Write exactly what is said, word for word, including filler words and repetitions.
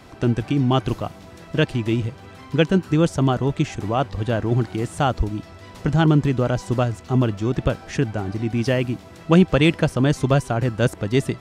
तंत्र की मातृका रखी गई है। गणतंत्र दिवस समारोह की शुरुआत ध्वजारोहण के साथ होगी। प्रधानमंत्री द्वारा सुबह अमर ज्योति पर श्रद्धांजलि दी जाएगी। वहीं परेड का समय सुबह साढ़े दस बजे से